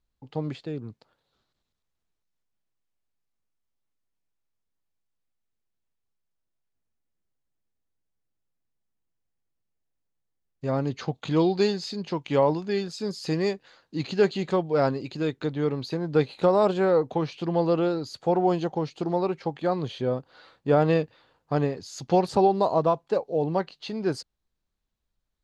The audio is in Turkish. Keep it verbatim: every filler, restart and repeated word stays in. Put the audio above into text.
Tombiş değildin. Yani çok kilolu değilsin, çok yağlı değilsin. Seni iki dakika yani iki dakika diyorum. Seni dakikalarca koşturmaları, spor boyunca koşturmaları çok yanlış ya. Yani hani spor salonuna adapte olmak için de